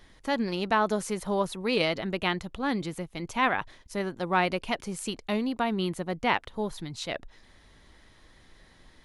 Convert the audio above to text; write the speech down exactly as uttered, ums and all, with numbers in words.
Suddenly, Baldos's horse reared and began to plunge as if in terror, so that the rider kept his seat only by means of adept horsemanship.